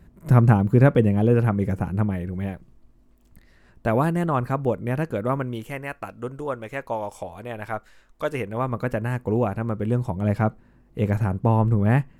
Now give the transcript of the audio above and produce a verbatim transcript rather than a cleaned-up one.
คำถามคือถ้าเป็นอย่างนั้นเราจะทำเอกสารทำไมถูกไหมฮะแต่ว่าแน่นอนครับบทเนี้ยถ้าเกิดว่ามันมีแค่เนี้ยตัดด้วนๆไปแค่กกขเนี่ยนะครับก็จะเห็นได้ว่ามันก็จะน่ากลัวถ้ามันเป็นเรื่องของอะไรครับเอกสารปลอมถูกไหม